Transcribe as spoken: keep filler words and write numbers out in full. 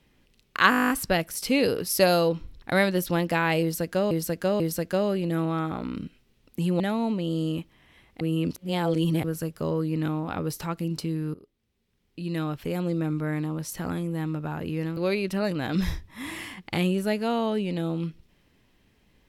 aspects too. So I remember this one guy, he was like, oh, he was like, oh, he was like, oh, you know, um, he won't know me. We, yeah, I was like, oh, you know, I was talking to, you know, a family member and I was telling them about you. And I'm like, what were you telling them? And he's like, oh, you know,